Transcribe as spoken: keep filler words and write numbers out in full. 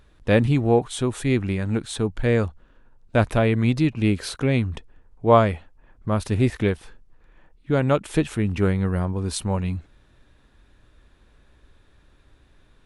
Then he walked so feebly and looked so pale that I immediately exclaimed, "Why, Master Heathcliff, you are not fit for enjoying a ramble this morning."